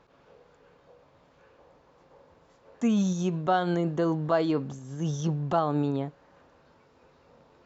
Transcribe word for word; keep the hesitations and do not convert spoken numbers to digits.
ты ебаный долбоеб заебал меня